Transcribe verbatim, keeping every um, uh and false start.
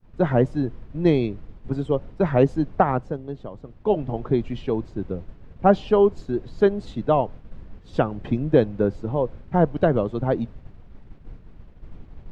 这还是内，不是说这还是大乘跟小乘共同可以去修持的。他修持升起到想平等的时候，他还不代表说他一